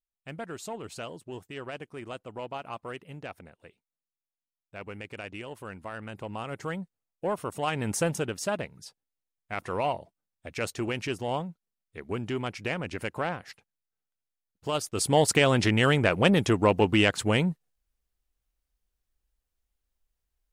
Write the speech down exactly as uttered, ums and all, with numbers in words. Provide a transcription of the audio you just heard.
and better solar cells will theoretically let the robot operate indefinitely. That would make it ideal for environmental monitoring or for flying in sensitive settings. After all, at just two inches long, it wouldn't do much damage if it crashed. Plus, the small-scale engineering that went into RoboBX Wing